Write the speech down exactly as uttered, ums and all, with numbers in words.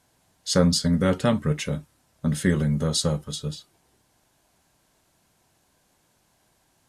sensing their temperature and feeling their surfaces.